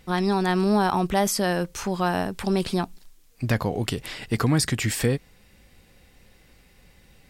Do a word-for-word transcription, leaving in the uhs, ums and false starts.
On a mis en amont euh, en place euh, pour, euh, pour mes clients. D'accord, ok. Et comment est-ce que tu fais